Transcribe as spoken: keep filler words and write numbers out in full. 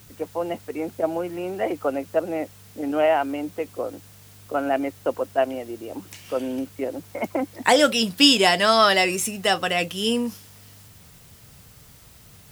que fue una experiencia muy linda y conectarme nuevamente con, con la Mesopotamia, diríamos, con mi misión. Algo que inspira, ¿no?, la visita por aquí.